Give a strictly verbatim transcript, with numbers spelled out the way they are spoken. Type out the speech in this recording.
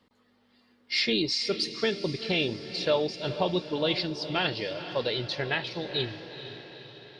She subsequently became Sales and Public Relations Manager for the International In.